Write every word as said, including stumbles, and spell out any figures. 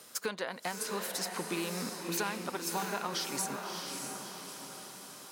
Es könnte ein ernsthaftes Problem sein, aber das wollen wir ausschließen.